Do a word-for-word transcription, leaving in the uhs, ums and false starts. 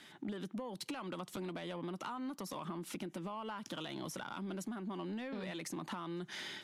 blivit bortglömd och var tvungen att börja jobba med något annat och så. Han fick inte vara läkare längre och sådär. Men det som har hänt med honom nu mm. är liksom att han